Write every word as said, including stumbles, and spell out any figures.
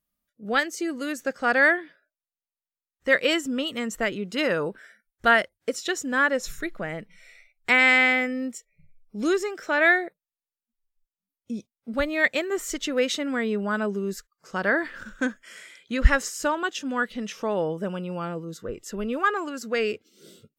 Once you lose the clutter, there is maintenance that you do, but it's just not as frequent. And losing clutter, when you're in the situation where you want to lose clutter, you have so much more control than when you want to lose weight. So when you want to lose weight,